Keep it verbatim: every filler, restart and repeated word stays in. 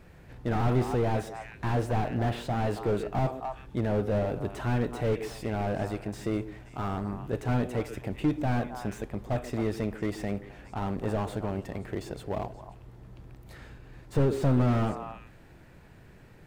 You know, obviously as as that mesh size goes up, you know, the the time it takes, you know, as you can see, um, the time it takes to compute that, since the complexity is increasing, um, is also going to increase as well. So some uh,